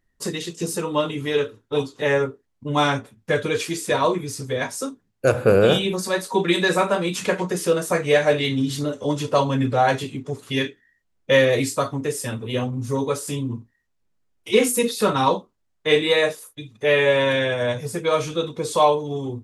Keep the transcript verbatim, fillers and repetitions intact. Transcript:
você deixa de ser ser humano e vira é, uma criatura artificial e vice-versa. Aham. E você vai descobrindo exatamente o que aconteceu nessa guerra alienígena, onde está a humanidade e por que é, isso está acontecendo. E é um jogo, assim, excepcional. Ele é, é, recebeu a ajuda do pessoal